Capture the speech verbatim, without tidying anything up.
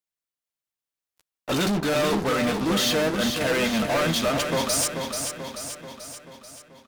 A little girl wearing a blue shirt and carrying an orange lunchbox